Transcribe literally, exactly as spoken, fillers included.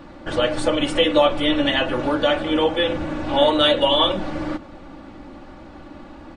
Like if somebody stayed logged in and they had their Word document open all night long,